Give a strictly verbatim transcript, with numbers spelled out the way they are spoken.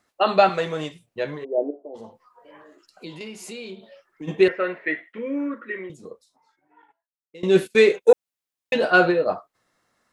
Rambam Maïmonide, il y a neuf cents ans. Il dit si une personne fait toutes les mitzvot et ne fait aucune avéra,